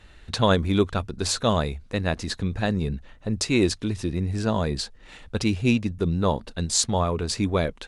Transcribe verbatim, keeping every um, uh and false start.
time he looked up at the sky, then at his companion, and tears glittered in his eyes, but he heeded them not and smiled as he wept.